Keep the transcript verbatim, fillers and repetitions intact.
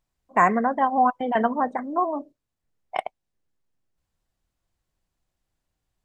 Cái mà nó ra hoa hay là nó hoa trắng đúng không?